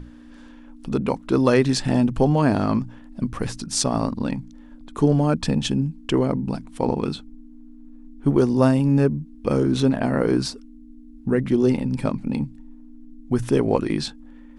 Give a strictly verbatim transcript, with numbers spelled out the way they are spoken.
For the doctor laid his hand upon my arm and pressed it silently, to call my attention to our black followers, who were laying their bows and arrows regularly in company with their waddies,